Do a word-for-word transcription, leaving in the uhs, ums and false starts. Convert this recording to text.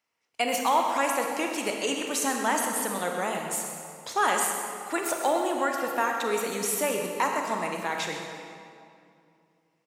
And it's all priced at fifty to eighty percent less than similar brands. Plus, Quince only works with factories that use safe and ethical manufacturing.